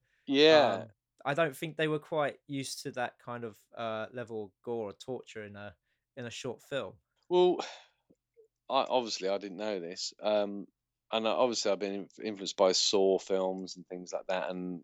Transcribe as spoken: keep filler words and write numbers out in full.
Yeah. Um, I don't think they were quite used to that kind of uh, level of gore or torture in a in a short film. Well, I, obviously I didn't know this, um, and obviously I've been influenced by Saw films and things like that, and